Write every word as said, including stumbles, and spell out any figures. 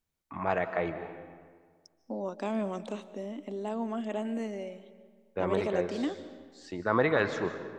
Maracaibo, Uh, acá me mataste, ¿eh? El lago más grande de, de de América América del Latina. Sur. Sí, de América del Sur.